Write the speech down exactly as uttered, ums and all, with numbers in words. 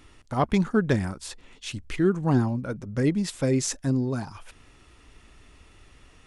Stopping her dance, she peered round at the baby's face and laughed.